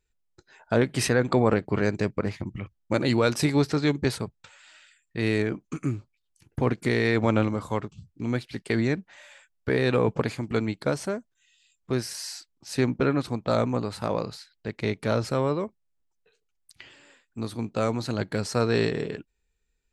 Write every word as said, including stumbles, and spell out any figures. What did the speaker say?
Algo que hicieran como recurrente, por ejemplo. Bueno, igual si gustas yo empiezo. eh, Porque, bueno, a lo mejor no me expliqué bien, pero por ejemplo en mi casa, pues siempre nos juntábamos los sábados, de que cada sábado nos juntábamos en la casa de